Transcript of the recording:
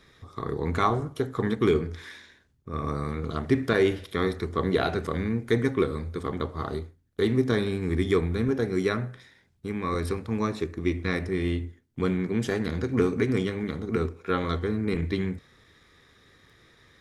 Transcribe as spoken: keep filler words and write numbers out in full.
Rồi quảng cáo chắc không chất lượng, ờ, làm tiếp tay cho thực phẩm giả, thực phẩm kém chất lượng, thực phẩm độc hại đến với tay người tiêu dùng, đến với tay người dân. Nhưng mà xong thông qua sự việc này thì mình cũng sẽ nhận thức được, đến người dân cũng nhận thức được rằng là cái niềm tin